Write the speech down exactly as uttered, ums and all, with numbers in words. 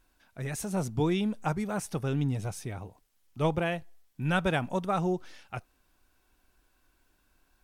A ja sa zas bojím, aby vás to veľmi nezasiahlo. Dobre, naberám odvahu a